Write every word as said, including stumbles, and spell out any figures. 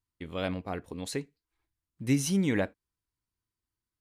et vraiment pas à le prononcer, désigne la